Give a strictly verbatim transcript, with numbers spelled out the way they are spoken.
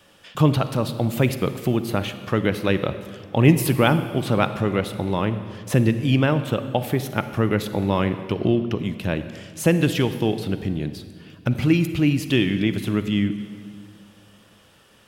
Contact us on Facebook forward slash Progress Labour. On Instagram, also at Progress Online. Send an email to office at progress online dot org dot U K. Send us your thoughts and opinions. And please, please do leave us a review